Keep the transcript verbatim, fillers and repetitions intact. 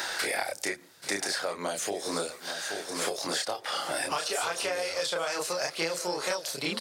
ja, dit, dit is gewoon mijn volgende, mijn volgende, volgende stap. Had, je, had jij zeg maar, heel veel, heb je heel veel geld verdiend?